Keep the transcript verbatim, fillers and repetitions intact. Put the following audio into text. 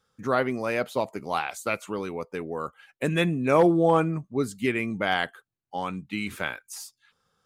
driving layups off the glass. That's really what they were. And then no one was getting back on defense.